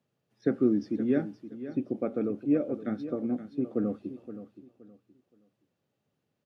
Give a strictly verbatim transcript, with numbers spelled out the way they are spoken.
Se produciría psicopatología o trastorno psicológico.